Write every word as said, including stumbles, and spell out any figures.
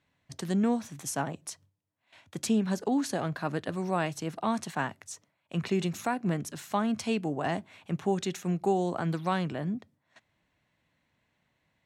to the north of the site. The team has also uncovered a variety of artefacts, including fragments of fine tableware imported from Gaul and the Rhineland,